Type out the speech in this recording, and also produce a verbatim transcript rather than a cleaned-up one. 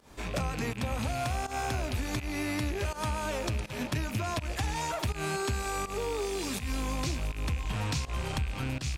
I leave my heart behind if I would ever lose you.